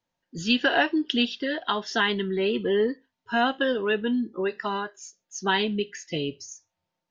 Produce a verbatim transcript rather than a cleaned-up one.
Sie veröffentlichte auf seinem Label Purple Ribbon Records zwei Mixtapes.